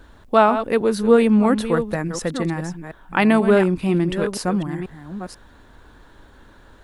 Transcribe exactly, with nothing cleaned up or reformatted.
Well, it was William Wordsworth then, said Janetta. I know William came into it somewhere.